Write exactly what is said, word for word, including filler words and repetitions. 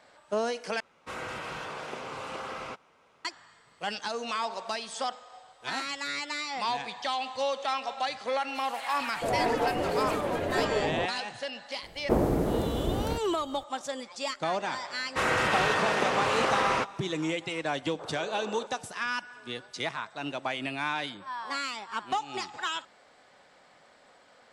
ơi lần âu mau có bay sốt này này này mau bị tròn cô tròn có bay lần mau rồi mà đen lần rồi mà xin chạy tiền mà một mà xin chạy có nè tôi không có bay ta vì là nghe thì là dục chở ơi mũi tắc sát việc chế hạt lên cả bay nè ai này à bốc nè